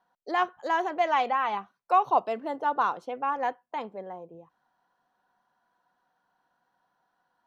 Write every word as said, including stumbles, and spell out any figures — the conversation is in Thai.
แล้ว แล้วฉันเป็นไรได้อะ ก็ขอเป็นเพื่อนเจ้าบ่าวใช่เปล่า แล้วแต่งเป็นไรดีอะ?